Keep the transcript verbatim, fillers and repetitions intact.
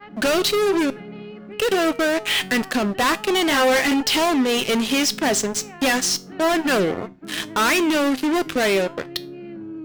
Go to your room, get over, and come back in an hour and tell me in his presence, yes or no. I know you will pray over it.